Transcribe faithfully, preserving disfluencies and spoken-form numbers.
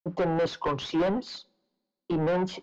senten més conscients i menys